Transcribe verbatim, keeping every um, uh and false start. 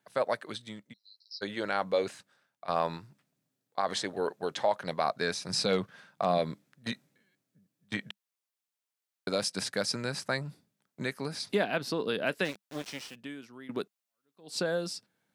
I felt like it was you. So you and I both, um, obviously, we're we're talking about this, and so um, do, do, do with us discussing this thing, Nicholas? Yeah, absolutely. I think what you should do is read what the article says,